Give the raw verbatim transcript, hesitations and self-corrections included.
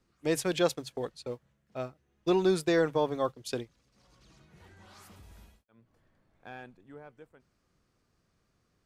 made some adjustments for it. So, uh, little news there involving Arkham City. And you have different